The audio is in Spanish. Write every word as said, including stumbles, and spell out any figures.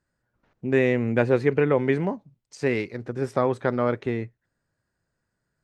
de, de hacer siempre lo mismo. Sí, entonces estaba buscando a ver qué,